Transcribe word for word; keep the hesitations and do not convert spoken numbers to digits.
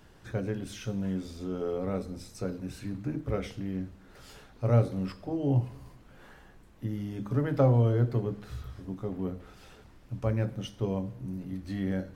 Ходили совершенно из разной социальной среды, прошли разную школу. И кроме того, это вот, ну, как бы, понятно, что идея